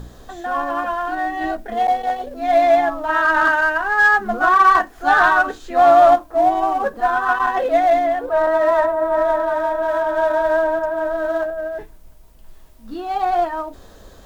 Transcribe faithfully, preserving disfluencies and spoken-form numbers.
Прийняла младца в щеку дарила.